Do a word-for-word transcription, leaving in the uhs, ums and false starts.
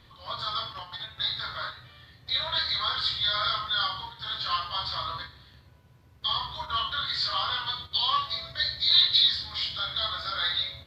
बहुत ज्यादा प्रोमिनेंट नहीं कर पाए। इन्होंने इमर्ज किया है अपने आप को पिछले चार पांच सालों में। आपको डॉक्टर इसरार अहमद और इनमें एक चीज मुश्तरका नजर आएगी,